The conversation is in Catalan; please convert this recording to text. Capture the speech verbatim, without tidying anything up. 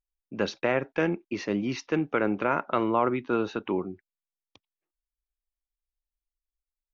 Desperten i s'allisten per entrar en l'òrbita de Saturn.